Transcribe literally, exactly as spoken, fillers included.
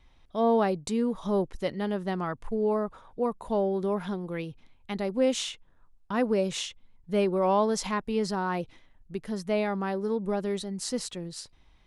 Oh, I do hope that none of them are poor or cold or hungry, and I wish, I wish, they were all as happy as I, because they are my little brothers and sisters.